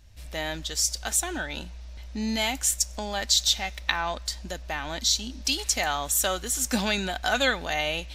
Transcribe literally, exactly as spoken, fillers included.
them just a summary. Next, let's check out the balance sheet details. So this is going the other way.